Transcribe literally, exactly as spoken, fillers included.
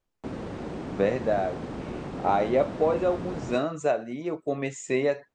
Verdade. Aí após alguns anos ali, eu comecei a